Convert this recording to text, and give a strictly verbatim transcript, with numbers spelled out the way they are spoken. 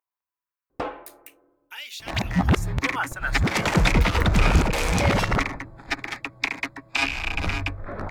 Aisha sun jima suna so.